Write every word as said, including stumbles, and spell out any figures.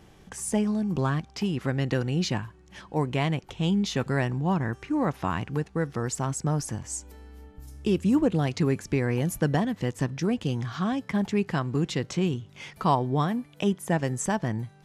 Ceylon black tea from Indonesia. Organic cane sugar and water purified with reverse osmosis. If you would like to experience the benefits of drinking high country kombucha tea, call one eight seven seven